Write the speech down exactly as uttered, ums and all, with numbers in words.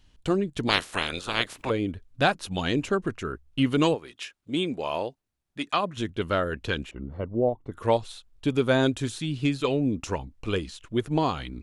Turning to my friends, I explained, "That's my interpreter, Ivanovich." Meanwhile, the object of our attention had walked across to the van to see his own trunk placed with mine.